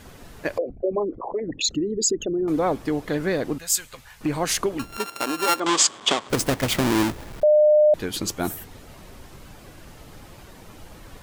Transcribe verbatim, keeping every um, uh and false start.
Om man sjukskriver sig kan man ju ändå alltid åka iväg. Och dessutom, vi har skolpuppar. Nu jagar man kappen stackars familj. Tusen spänn.